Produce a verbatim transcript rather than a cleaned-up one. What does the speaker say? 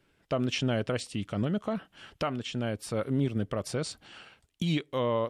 там начинает расти экономика, там начинается мирный процесс. И э,